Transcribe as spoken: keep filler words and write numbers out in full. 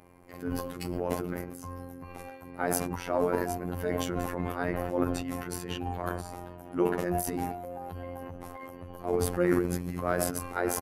to the water mains. Ice Cube Shower is manufactured from high-quality precision parts. Look and see. Our spray rinsing devices Ice